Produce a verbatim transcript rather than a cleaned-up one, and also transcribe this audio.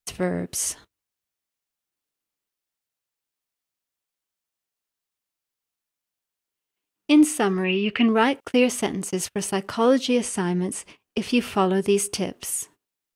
verbs. In summary, you can write clear sentences for psychology assignments if you follow these tips.